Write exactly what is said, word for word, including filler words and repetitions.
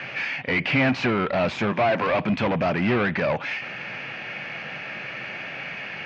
a cancer uh, survivor up until about a year ago.